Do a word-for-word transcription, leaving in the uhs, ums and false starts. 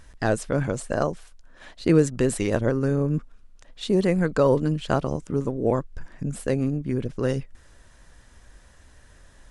As for herself, she was busy at her loom, shooting her golden shuttle through the warp and singing beautifully.